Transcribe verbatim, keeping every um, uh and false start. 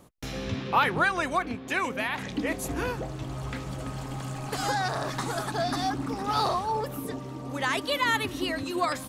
I really wouldn't do that. It's... Gross. When I get out of here, you are